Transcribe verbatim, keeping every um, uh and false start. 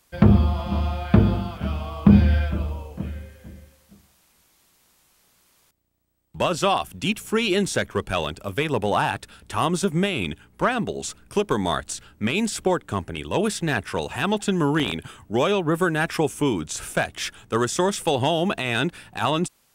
Buzz Off DEET-free insect repellent available at Tom's of Maine, Brambles, Clipper Marts, Maine Sport Company, Lois Natural, Hamilton Marine, Royal River Natural Foods, Fetch, The Resourceful Home, and Allen's